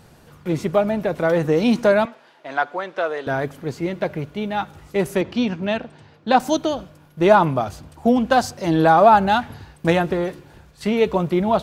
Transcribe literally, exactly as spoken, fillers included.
principalmente a través de Instagram, en la cuenta de la expresidenta Cristina F. Kirchner, la foto de ambas, juntas en La Habana, mediante, sigue, continúa